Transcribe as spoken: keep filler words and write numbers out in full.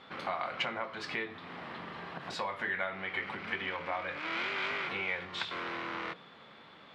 uh, trying to help this kid. So I figured I'd make a quick video about it. And